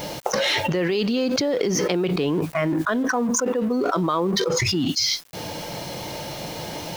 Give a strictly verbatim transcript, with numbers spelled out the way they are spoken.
The radiator is emitting an uncomfortable amount of heat.